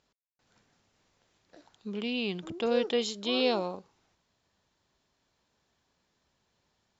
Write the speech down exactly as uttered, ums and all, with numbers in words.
блин кто это сделал